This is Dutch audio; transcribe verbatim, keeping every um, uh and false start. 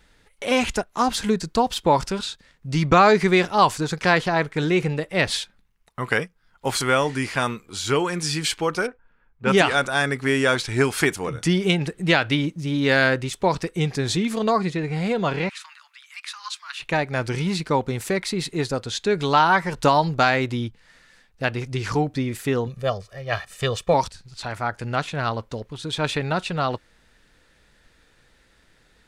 Echte absolute topsporters, die buigen weer af. Dus dan krijg je eigenlijk een liggende S. Oké. Okay. Oftewel, die gaan zo intensief sporten dat ja. die uiteindelijk weer juist heel fit worden. Die, in, ja, die, die, uh, die sporten intensiever nog. Die zitten helemaal rechts van op die x-as. Maar als je kijkt naar het risico op infecties, is dat een stuk lager dan bij die, ja, die, die groep die veel, wel, ja, veel sport. Dat zijn vaak de nationale toppers. Dus als je nationale